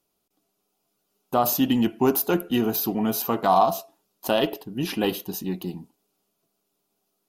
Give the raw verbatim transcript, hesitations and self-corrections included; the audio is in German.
Dass sie den Geburtstag ihres Sohnes vergaß, zeigt, wie schlecht es ihr ging.